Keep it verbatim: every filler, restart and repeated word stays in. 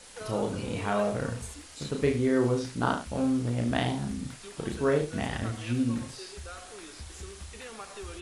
told me, however, that the big ear was not only a man, but a great man, a genius.